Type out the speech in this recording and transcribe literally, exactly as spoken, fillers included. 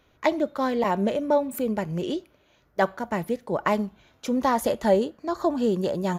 Anh được coi là Mễ Mông phiên bản Mỹ. Đọc các bài viết của anh, chúng ta sẽ thấy nó không hề nhẹ nhàng